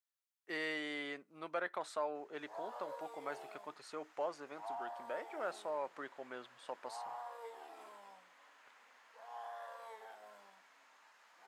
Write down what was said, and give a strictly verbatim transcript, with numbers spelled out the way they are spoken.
E no Better Call Saul ele conta um pouco mais do que aconteceu pós-eventos do Breaking Bad ou é só prequel mesmo, só passando?